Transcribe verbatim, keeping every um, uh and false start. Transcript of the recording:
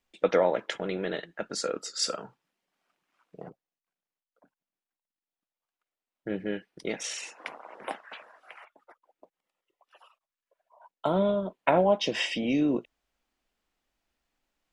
but they're all like twenty minute episodes. So yeah. Mm-hmm. Yes. Uh, I watch a few